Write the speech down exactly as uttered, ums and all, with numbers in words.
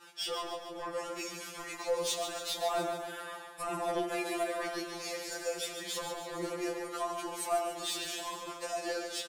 So we're going to be doing all this on this slide. I'm hoping that everything we answer this result, we're going to be able to come to a final decision on what that is.